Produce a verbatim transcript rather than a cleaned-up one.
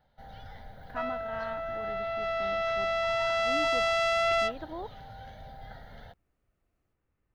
Kamera wurde gespielt von Rodrigo Pedro.